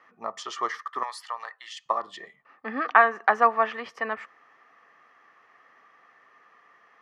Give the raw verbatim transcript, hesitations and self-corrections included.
na przyszłość, w którą stronę iść bardziej. Mhm, a, a zauważyliście na przykład